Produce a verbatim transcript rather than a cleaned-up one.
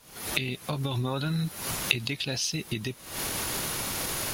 Et Obermörden est déclassé et dé...